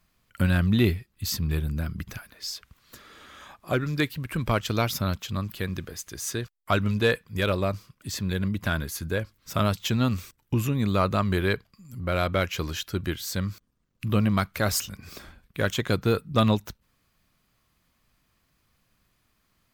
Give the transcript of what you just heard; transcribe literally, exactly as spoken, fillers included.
önemli isimlerinden bir tanesi. Albümdeki bütün parçalar sanatçının kendi bestesi. Albümde yer alan isimlerin bir tanesi de sanatçının uzun yıllardan beri beraber çalıştığı bir isim, Donnie McCaslin. Gerçek adı Donald